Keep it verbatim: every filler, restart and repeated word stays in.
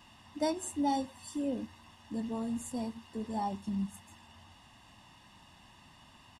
"There is life here," the boy said to the alchemist.